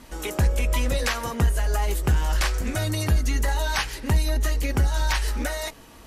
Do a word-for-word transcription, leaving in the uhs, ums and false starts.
ਕਿ ਤੱਕ ਕਿਵੇਂ ਲਾਵਾਂ ਮਜ਼ਾ ਲਾਈਫ ਦਾ ਮੈਂ ਨਹੀਂ ਰਜਦਾ ਨਹੀਂ ਥੱਕਦਾ ਮੈਂ